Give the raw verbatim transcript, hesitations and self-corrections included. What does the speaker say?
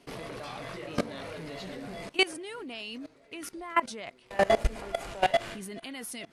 His new name is Magic. He's an innocent